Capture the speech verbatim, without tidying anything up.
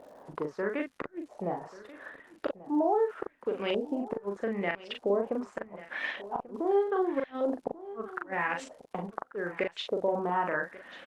a deserted bird's nest. But more frequently, he builds a nest for himself, a little round ball of grass and other vegetable matter.